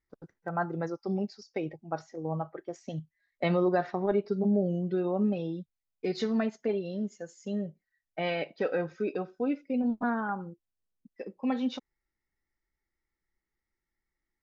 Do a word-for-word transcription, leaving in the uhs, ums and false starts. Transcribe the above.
para Madrid, mas eu tô muito suspeita com Barcelona, porque assim, é meu lugar favorito do mundo, eu amei. Eu tive uma experiência assim, é, que eu, eu fui, eu fui e fiquei numa. Como a gente